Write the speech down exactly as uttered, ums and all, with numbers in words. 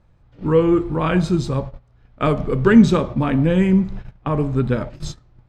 rises up, uh, brings up my name out of the depths.